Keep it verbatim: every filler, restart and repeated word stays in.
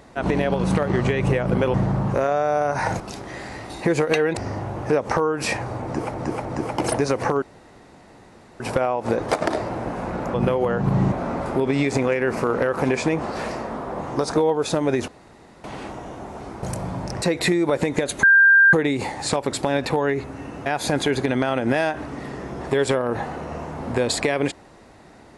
Not being able to start your J K out in the middle. Uh, here's our air in. This is a purge. This is a purge valve that will nowhere. We'll be using later for air conditioning. Let's go over some of these. Take tube, I think that's pretty self-explanatory. Aft sensor is going to mount in that. There's our the scavenge